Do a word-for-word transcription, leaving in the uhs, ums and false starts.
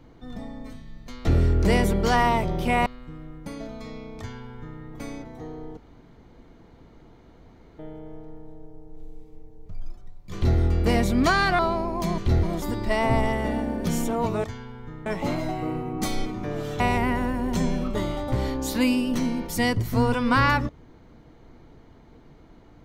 There's a black cat. There's models that pass over her head. Sleeps at the foot of my